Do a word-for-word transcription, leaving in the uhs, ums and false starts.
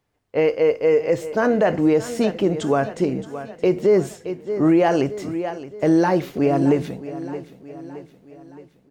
a, a, a standard we are seeking to attain. It is reality, a life we are living.